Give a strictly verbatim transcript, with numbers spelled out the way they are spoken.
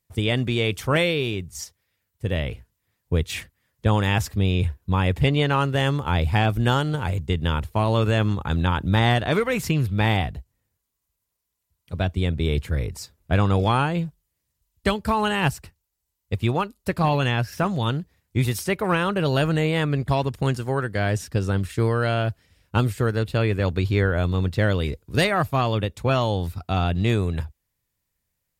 The N B A trades today, which don't ask me my opinion on them. I have none. I did not follow them. I'm not mad. Everybody seems mad about the N B A trades. I don't know why. Don't call and ask. If you want to call and ask someone, you should stick around at eleven a.m. and call the Points of Order guys, because I'm sure uh, I'm sure they'll tell you they'll be here uh, momentarily. They are followed at twelve uh, noon